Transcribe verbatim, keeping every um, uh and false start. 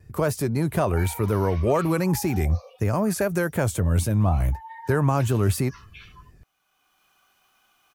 Requested new colors for their award-winning seating, they always have their customers in mind. Their modular seat...